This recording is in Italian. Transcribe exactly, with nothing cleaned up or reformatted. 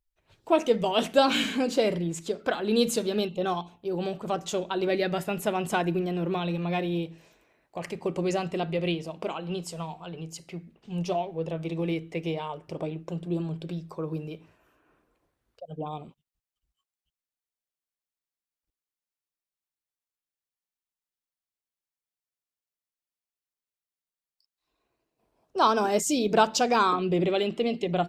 Qualche volta c'è il rischio, però all'inizio ovviamente no, io comunque faccio a livelli abbastanza avanzati, quindi è normale che magari qualche colpo pesante l'abbia preso, però all'inizio no, all'inizio è più un gioco, tra virgolette, che altro, poi il punto lui è molto piccolo, quindi piano piano. No, no, eh sì, braccia-gambe, prevalentemente